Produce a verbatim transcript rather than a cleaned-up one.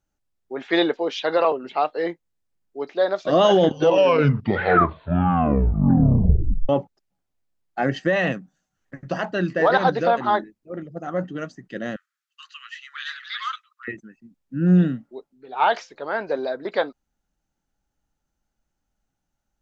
والفيل اللي فوق الشجره واللي مش عارف ايه، وتلاقي نفسك في اه اخر الدوري والله انت حرفيا. بالظبط. انا مش فاهم، انتوا حتى الت- ولا تقريبا حد الدو- فاهم حاجه. الدوري اللي فات عملتوا نفس الكلام. ماشي واللي قبليه برضه كويس ماشي. امم بالعكس كمان، ده اللي قبليه كان